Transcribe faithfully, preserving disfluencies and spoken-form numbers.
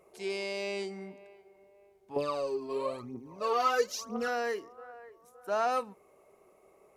тень полуночной сов